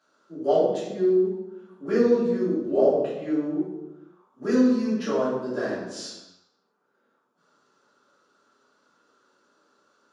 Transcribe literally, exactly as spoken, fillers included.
Won't you? Will you? Won't you? Will you join the dance?